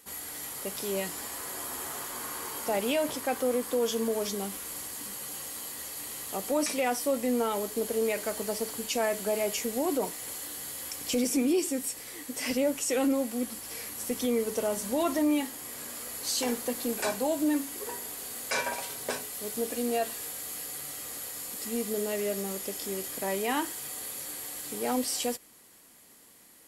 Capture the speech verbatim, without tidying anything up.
такие тарелки, которые тоже можно. А после, особенно, вот, например, как у нас отключают горячую воду, через месяц тарелки все равно будут с такими вот разводами, с чем-то таким подобным. Вот, например, вот видно, наверное, вот такие вот края. Я вам сейчас